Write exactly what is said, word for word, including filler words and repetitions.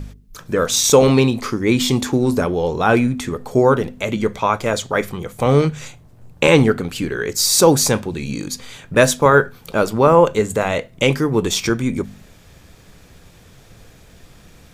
There are so many creation tools that will allow you to record and edit your podcast right from your phone and your computer. It's so simple to use. Best part as well is that Anchor will distribute your